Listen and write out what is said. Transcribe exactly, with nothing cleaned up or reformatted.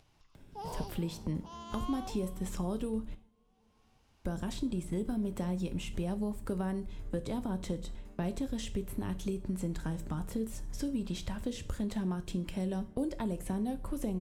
verpflichten. Auch Matías de Sordo, überraschend die Silbermedaille im Speerwurf gewann, wird erwartet. Weitere Spitzenathleten sind Ralf Bartels sowie die Staffelsprinter Martin Keller und Alexander Kosenko.